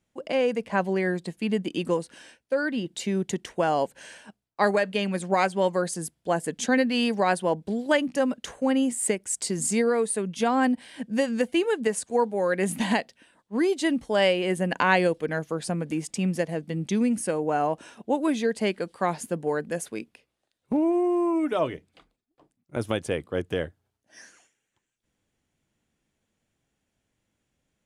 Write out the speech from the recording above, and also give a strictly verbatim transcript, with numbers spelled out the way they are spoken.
A, the Cavaliers defeated the Eagles thirty-two to twelve. Our web game was Roswell versus Blessed Trinity. Roswell blanked them twenty-six to zero. So, John, the, the theme of this scoreboard is that region play is an eye-opener for some of these teams that have been doing so well. What was your take across the board this week? Ooh, doggy. That's my take right there.